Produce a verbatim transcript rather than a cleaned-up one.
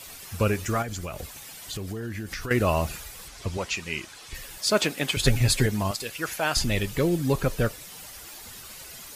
but it drives well. So where's your trade-off of what you need? Such an interesting history of Mazda. If you're fascinated, go look up their